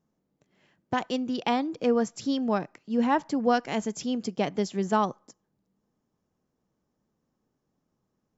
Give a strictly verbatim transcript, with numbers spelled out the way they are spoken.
But in the end it was teamwork. You have to work as a team to get this result.